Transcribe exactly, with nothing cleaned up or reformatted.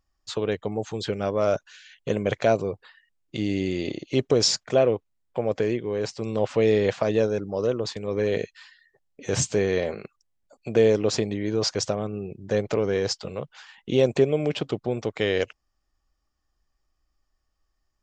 sobre cómo funcionaba el mercado. Y, y pues claro, como te digo, esto no fue falla del modelo, sino de este de los individuos que estaban dentro de esto, ¿no? Y entiendo mucho tu punto que